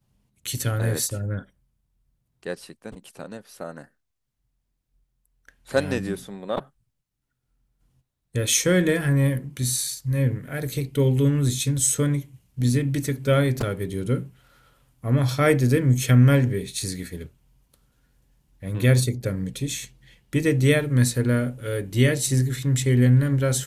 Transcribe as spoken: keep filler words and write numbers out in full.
İki tane Evet. efsane. Gerçekten iki tane efsane. Sen ne Yani diyorsun buna? ya şöyle hani biz ne bileyim erkekte olduğumuz için Sonic bize bir tık daha hitap ediyordu. Ama Heidi de mükemmel bir çizgi film. Yani Hı hı. gerçekten müthiş. Bir de diğer mesela e, diğer çizgi film şeylerinden biraz